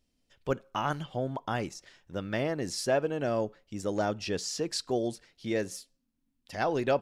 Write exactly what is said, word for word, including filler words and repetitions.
But on home ice, the man is seven and oh. He's allowed just six goals. He has tallied up